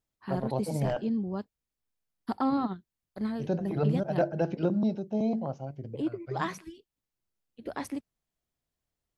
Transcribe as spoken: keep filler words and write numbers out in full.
Harus Potong-potong ya. disisain buat heeh. Pernah Itu ada deng- filmnya, lihat ada nggak? ada filmnya itu teh. Masalah filmnya Itu apa itu ya? asli. Itu asli